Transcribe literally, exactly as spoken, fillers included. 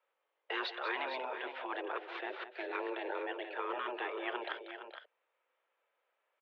Erst eine Minute vor dem Abpfiff gelang den Amerikanern der Ehrentreffer.